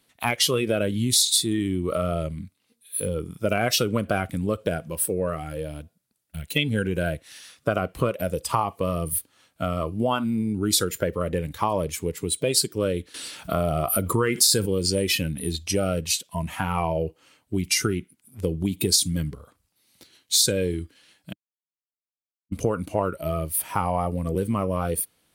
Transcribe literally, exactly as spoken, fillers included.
actually that I used to, um, uh, that I actually went back and looked at before I uh, uh, came here today, that I put at the top of uh, one research paper I did in college, which was basically uh, a great civilization is judged on how we treat the weakest member. So, important part of how I want to live my life